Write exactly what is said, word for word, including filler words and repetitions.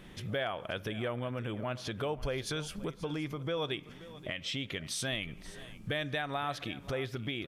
Belle as the young woman who wants to go places with believability, and she can sing. Ben Danilowski plays the beat.